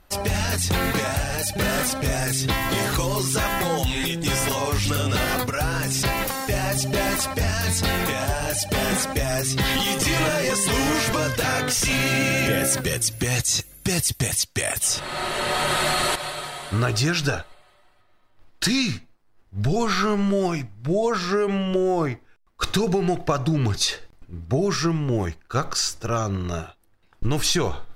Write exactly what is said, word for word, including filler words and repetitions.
Пять, пять, пять, пять. Легко запомнить, несложно набрать. Пять, пять, пять, пять, пять, пять. Единая служба такси. Пять, пять, пять, пять, пять, пять. Надежда? Ты? Боже мой, боже мой. Кто бы мог подумать? Боже мой, как странно. Ну все,